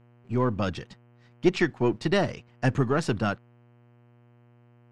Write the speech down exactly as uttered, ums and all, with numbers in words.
your budget. Get your quote today at Progressive dot com.